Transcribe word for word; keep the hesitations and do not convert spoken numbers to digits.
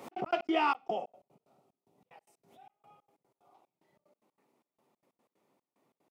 Pati yako.